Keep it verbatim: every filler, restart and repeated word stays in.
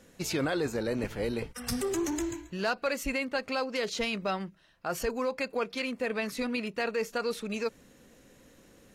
Adicionales de la N F L. La presidenta Claudia Sheinbaum aseguró que cualquier intervención militar de Estados Unidos